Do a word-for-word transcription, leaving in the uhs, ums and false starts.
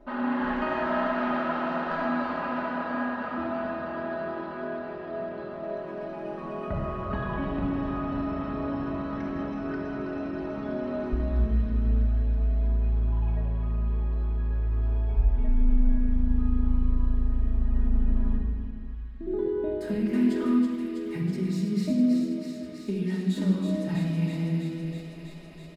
推开窗，看见星星，依然守在夜。